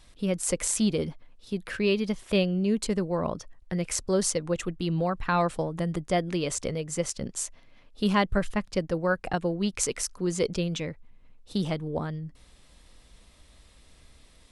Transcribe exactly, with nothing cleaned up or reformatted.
He had succeeded. He had created a thing new to the world, an explosive which would be more powerful than the deadliest in existence. He had perfected the work of a week's exquisite danger. He had won.